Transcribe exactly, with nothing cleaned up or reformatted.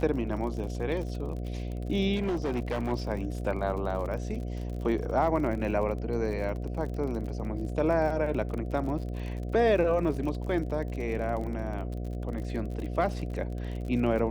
terminamos de hacer eso y nos dedicamos a instalarla ahora sí. Fue, ah, bueno, en el laboratorio de artefactos la empezamos a instalar, la conectamos, pero nos dimos cuenta que era una conexión trifásica y no era